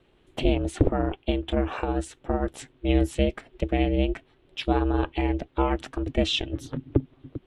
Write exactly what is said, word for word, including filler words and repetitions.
Teams for inter-house sports, music, debating, drama and art competitions.